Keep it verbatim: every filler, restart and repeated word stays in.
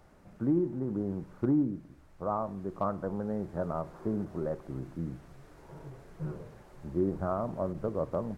completely being freed from the contamination of sinful activities. Jesham antagatam